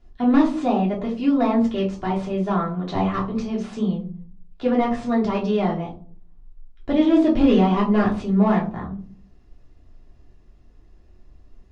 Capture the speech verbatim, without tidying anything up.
I must say that the few landscapes by Cézanne which I happen to have seen give an excellent idea of it, but it is a pity I have not seen more of them.